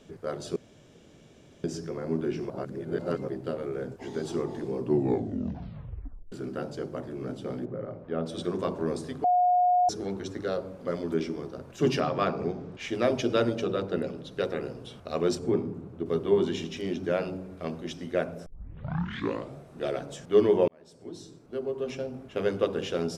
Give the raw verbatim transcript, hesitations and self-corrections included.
persoane că mai multe jumătate militarele județelor Timor, reprezentanții Partidului Național Liberal. Eu am spus că nu fac pronostic, că vom câștiga mai mult de jumătate. Suceava, nu? Și n-am cedat niciodată Neamț, Piatra Neamț. A vă spun, după douăzeci și cinci de ani am câștigat Galațiu. De nu v-am mai spus de Botoșani și avem toată șansa